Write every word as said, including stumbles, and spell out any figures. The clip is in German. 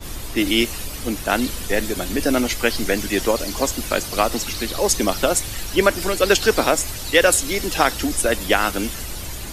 punkt de und dann werden wir mal miteinander sprechen, wenn du dir dort ein kostenfreies Beratungsgespräch ausgemacht hast, jemanden von uns an der Strippe hast, der das jeden Tag tut seit Jahren